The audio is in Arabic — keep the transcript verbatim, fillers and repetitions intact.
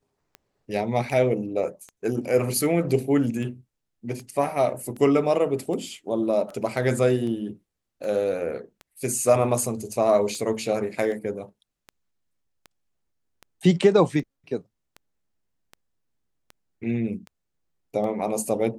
يا عم حاول. ال- الرسوم الدخول دي بتدفعها في كل مرة بتخش، ولا بتبقى حاجة زي آه، في السنة مثلا تدفعها، أو اشتراك شهري حاجة كده؟ في كده وفي كده. امم تمام. أنا استبعدت